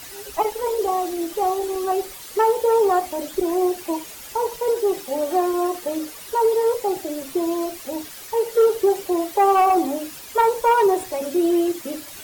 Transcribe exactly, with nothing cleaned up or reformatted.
As when daddy generates, my do not forget it. I send you for rubbish, my little thing get it. I see you for family, my bonus and baby.